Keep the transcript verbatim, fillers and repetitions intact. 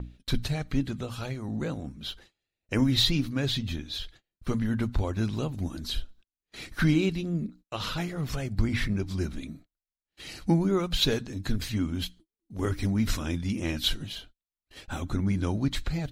to tap into the higher realms and receive messages from your departed loved ones, creating a higher vibration of living. When we are upset and confused, where can we find the answers? How can we know which path